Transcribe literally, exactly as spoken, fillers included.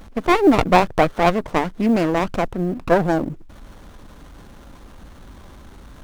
If I'm not back by five o'clock, you may lock up and go home.